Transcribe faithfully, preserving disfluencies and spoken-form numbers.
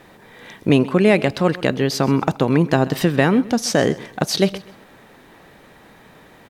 Min kollega tolkade det som att de inte hade förväntat sig att släkt